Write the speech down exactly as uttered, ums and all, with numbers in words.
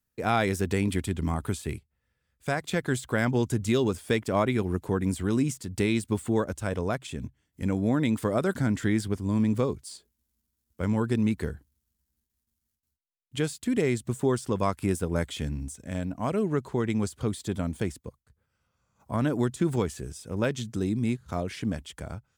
A I is a danger to democracy. Fact-checkers scrambled to deal with faked audio recordings released days before a tight election, in a warning for other countries with looming votes. By Morgan Meeker. Just two days before Slovakia's elections, an auto recording was posted on Facebook. On it were two voices, allegedly Michal Šimečka,